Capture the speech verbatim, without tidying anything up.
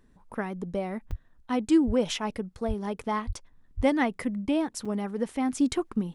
cried the bear. "I do wish I could play like that. Then I could dance whenever the fancy took me."